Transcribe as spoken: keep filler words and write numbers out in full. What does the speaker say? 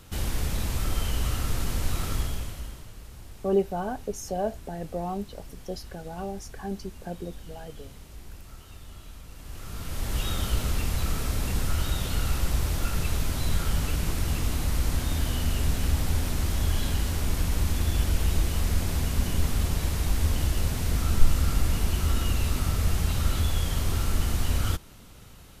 Bolivar is served by a branch of the Tuscarawas County Public Library.